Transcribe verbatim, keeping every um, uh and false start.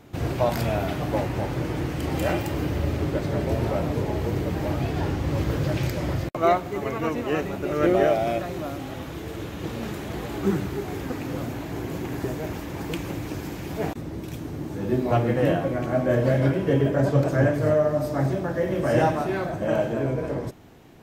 Tolnya kelompok, ya, tugas kamu membantu untuk memberikan informasi. Ya, terima kasih. Ya, jadi mungkin ya. Dengan adanya ini jadi password saya ke stasiun pakai ini Pak ya. Siap. Ya, jadi nanti